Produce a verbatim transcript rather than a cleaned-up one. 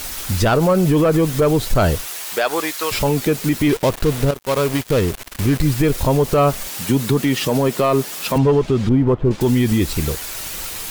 German যোগাযোগ ব্যবস্থায় ব্যবহৃত সংকেতলিপির অর্থোদ্ধার করার বিষয়ে ব্রিটিশদের ক্ষমতা যুদ্ধটির সময়কাল সম্ভবত দুই বছর কমিয়ে দিয়েছিল।